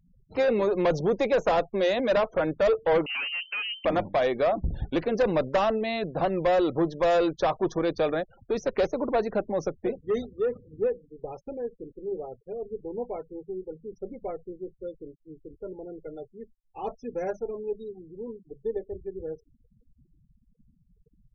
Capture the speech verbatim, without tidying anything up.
के मजबूती के साथ में मेरा फ्रंटल और पनप पाएगा। लेकिन जब मतदान में धन बल, भुजबल, चाकू छुरे चल रहे हैं तो इससे कैसे गुटबाजी खत्म हो सकती है? यही ये ये वास्तव में चिंतनीय बात है और ये दोनों पार्टियों को, बल्कि सभी पार्टियों को इस पर चिंतन मनन करना चाहिए। आपसी बहस और हम यदि जरूर मुद्दे लेकर के भी बहस